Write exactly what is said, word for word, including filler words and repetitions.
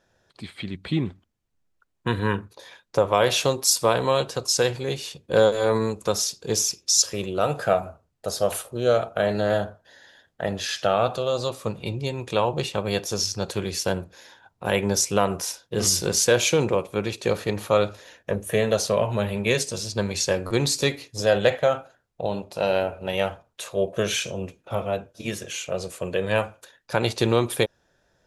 Die Philippinen. Mhm. Da war ich schon zweimal tatsächlich. Ähm, das ist Sri Lanka. Das war früher eine, ein Staat oder so von Indien, glaube ich. Aber jetzt ist es natürlich sein eigenes Land. Ist, Mhm. ist sehr schön dort. Würde ich dir auf jeden Fall empfehlen, dass du auch mal hingehst. Das ist nämlich sehr günstig, sehr lecker und äh, naja, tropisch und paradiesisch. Also von dem her kann ich dir nur empfehlen.